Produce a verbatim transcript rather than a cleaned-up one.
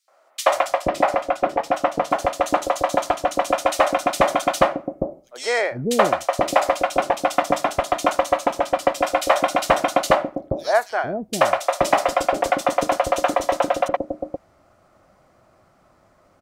Again. Again. Last time. Last time.